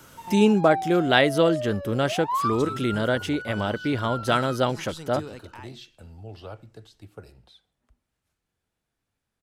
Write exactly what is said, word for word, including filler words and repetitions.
तीन बाटल्यो Lizol जंतुनाशक floor क्लीनराची MRP हांव जाणा जावंक शकतां?